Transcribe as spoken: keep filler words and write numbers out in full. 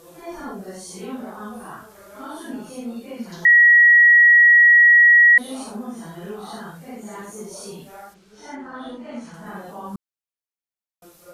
分享五个实用的方法，帮助你建立更强的在追求梦想的路上更加自信，散发出更强大的光芒。